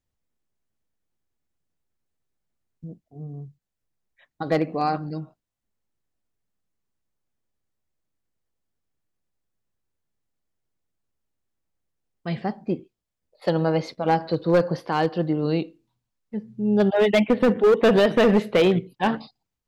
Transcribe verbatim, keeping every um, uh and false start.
Mm, magari guardo. Ma infatti, se non mi avessi parlato tu e quest'altro di lui, non avrei neanche saputo della sua esistenza.